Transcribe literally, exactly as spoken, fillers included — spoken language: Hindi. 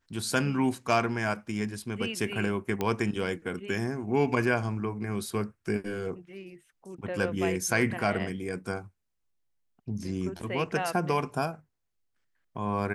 जो सनरूफ कार में आती है जिसमें जी बच्चे जी खड़े होके बहुत एंजॉय जी करते हैं, वो मजा हम लोग ने उस वक्त अ, जी, स्कूटर और मतलब ये बाइक में साइड कार उठाया में है। लिया था। जी, बिल्कुल तो सही बहुत कहा अच्छा आपने। दौर था। और